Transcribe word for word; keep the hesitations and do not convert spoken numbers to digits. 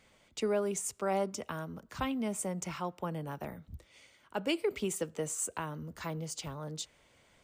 to really spread um, kindness and to help one another. A bigger piece of this um, kindness challenge